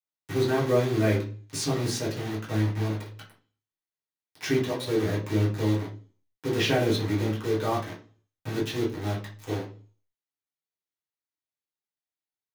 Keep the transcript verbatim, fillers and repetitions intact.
It was now growing late. The sun was setting on the Crane Hill. The treetops overhead glowed golden, but the shadows had begun to grow darker, and the two of them had to fall.